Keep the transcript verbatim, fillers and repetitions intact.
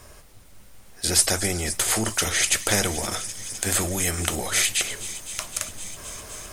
Zestawienie twórczość perła wywołuje mdłości.